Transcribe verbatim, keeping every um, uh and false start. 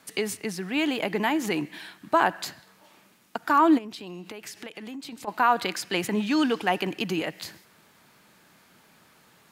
is, is really agonizing. But a cow lynching takes place, lynching for cow takes place, and you look like an idiot.